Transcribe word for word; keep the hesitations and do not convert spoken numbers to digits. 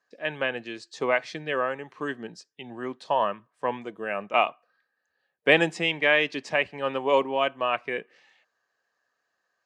and managers to action their own improvements in real time from the ground up. Ben and Team Gauge are taking on the worldwide market